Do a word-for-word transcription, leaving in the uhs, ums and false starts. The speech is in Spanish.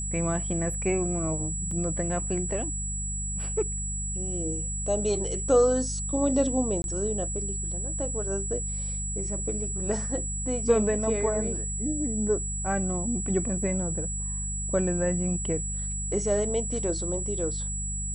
¿Te imaginas que uno no tenga filtro? Eh, también eh, todo es como el argumento de una película, ¿no? ¿Te acuerdas de esa película de Jim Donde no pueden... Carrey? no- Ah, no, yo pensé en otra. ¿Cuál es la de Jim Carrey? Esa de Mentiroso, Mentiroso.